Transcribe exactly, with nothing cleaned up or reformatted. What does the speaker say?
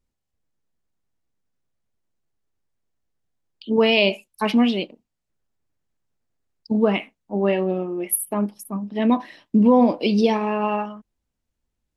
Ouais, franchement, j'ai... Ouais, ouais, ouais, ouais, ouais, cent pour cent. Vraiment. Bon, il y a...